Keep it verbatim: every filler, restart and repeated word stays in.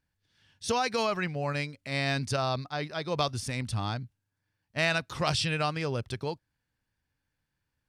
So I go every morning, and um, I, I go about the same time, and I'm crushing it on the elliptical.